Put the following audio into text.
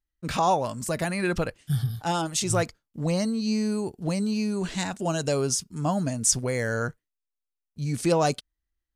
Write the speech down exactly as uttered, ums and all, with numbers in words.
columns. Like I needed to put it. Um, she's like, when you when you have one of those moments where you feel like